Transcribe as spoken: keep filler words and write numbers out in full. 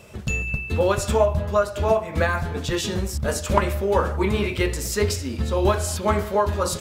But what's twelve plus twelve, you math magicians? That's twenty-four. We need to get to sixty. So what's twenty-four plus